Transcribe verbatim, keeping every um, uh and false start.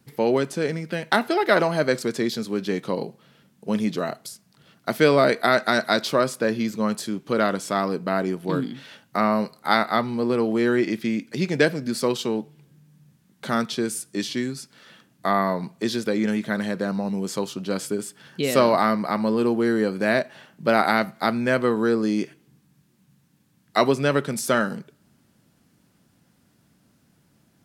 forward to anything. I feel like I don't have expectations with J. Cole when he drops. I feel like I, I, I trust that he's going to put out a solid body of work. Mm. Um, I, I'm a little weary if he he can definitely do social conscious issues. Um, it's just that, you know, he kind of had that moment with social justice. Yeah. So I'm I'm a little weary of that. But I, I've I've never really I was never concerned